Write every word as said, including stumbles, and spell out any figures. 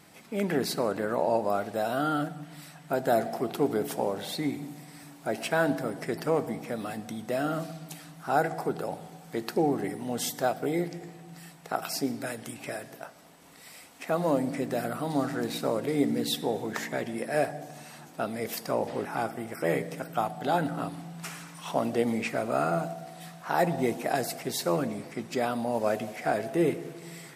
این رساله را آورده‌اند و در کتب فارسی و چند تا کتابی که من دیدم هر کدام به طور مستقل تقسیم بندی کردم. کما اینکه در همان رساله مصباح الشریعه و مفتاح الحقیقه که قبلا هم خوانده می شود، هر یک از کسانی که جمع آوری کرده